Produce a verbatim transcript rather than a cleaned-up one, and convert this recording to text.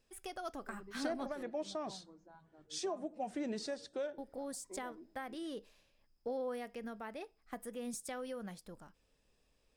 C'est un problème de bon sens. Si on vous confie ne serait-ce que 投稿しちゃったり公の場で発言しちゃうような人が